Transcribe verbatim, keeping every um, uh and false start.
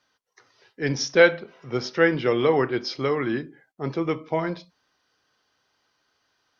Instead, the stranger lowered it slowly until the point